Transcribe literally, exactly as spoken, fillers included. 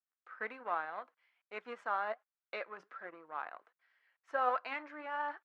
pretty wild. If you saw it, it was pretty wild. So Andrea